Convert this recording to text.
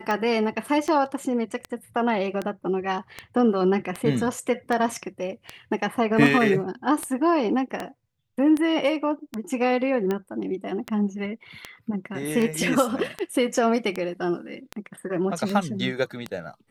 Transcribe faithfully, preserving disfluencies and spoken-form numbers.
中で、なんか最初は私めちゃくちゃ拙い英語だったのが、どんどんなんか成長してったらしくて、なんか最後の方には、あ、すごい、なんか全然英語見違えるようになったねみたいな感じで、なんか成長、成長を見てくれたので、なんかすごいモチベーション。なんか半留学みたいな